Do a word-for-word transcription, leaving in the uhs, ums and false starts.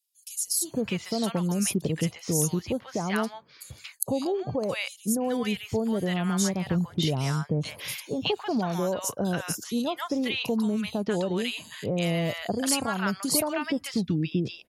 anche se sono commenti pretestuosi, possiamo comunque noi rispondere in una maniera conciliante. In questo modo eh, i nostri commentatori eh, rimarranno sicuramente stupiti